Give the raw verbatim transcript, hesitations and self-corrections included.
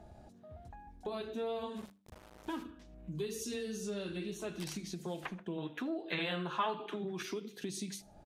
But um, this is uh, the Insta three sixty from Tuto two and how to shoot three sixty